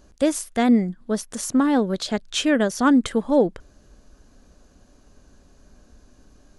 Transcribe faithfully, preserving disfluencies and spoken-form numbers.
This, then, was the smile which had cheered us on to hope.